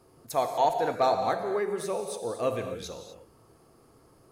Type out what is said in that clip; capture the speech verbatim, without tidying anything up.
Talk often about microwave results or oven results.